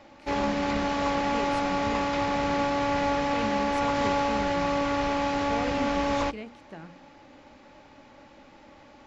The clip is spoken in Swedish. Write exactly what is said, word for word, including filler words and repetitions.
Var inte förskräckta.